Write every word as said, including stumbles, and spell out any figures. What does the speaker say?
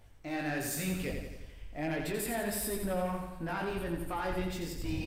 and a zinc it. And I just had a signal, not even five inches deep.